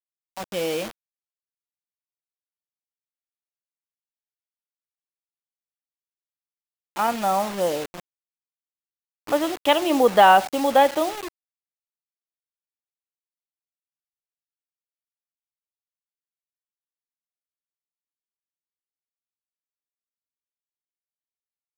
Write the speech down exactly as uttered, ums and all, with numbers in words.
Ok. Ah, não, velho. Mas eu não quero me mudar. Se mudar é tão...